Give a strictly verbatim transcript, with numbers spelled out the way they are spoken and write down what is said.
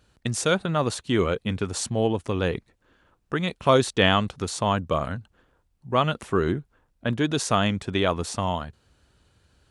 Insert another skewer into the small of the leg. Bring it close down to the side bone, run it through, and do the same to the other side.